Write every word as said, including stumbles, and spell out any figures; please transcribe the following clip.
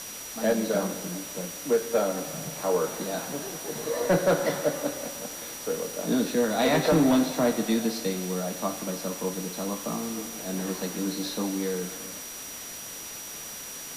And um, with uh, Howard. Yeah. Sorry about that. No, sure. I actually once tried to do this thing where I talked to myself over the telephone, and it was like, it was just so weird.